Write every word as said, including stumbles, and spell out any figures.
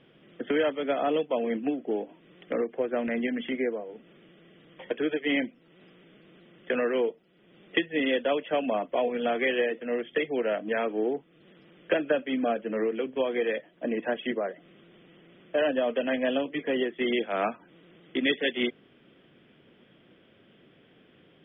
အစိုးရဘက်ကအားလုံးပါဝင်မှုကိုကျွန်တော်တို့ဖော်ဆောင်နိုင်ခြင်းမရှိခဲ့ပါဘူးအထူးသဖြင့်ကျွန်တော်တို့ဖြစ်စဉ်ရဲ့တောက်ချောင်းမှာပါဝင်လာခဲ့တဲ့ကျွန်တော်တို့ stakeholder အများကိုကန့်သတ်ပြီးမှကျွန်တော်တို့လှုပ်သွားခဲ့တဲ့အနေအထားရှိပါတယ်အဲဒါကြောင့်တနိုင်ငံလုံးပြည်ခရဲ့စီးရေးဟာဒီနေ့ချက်ဒီ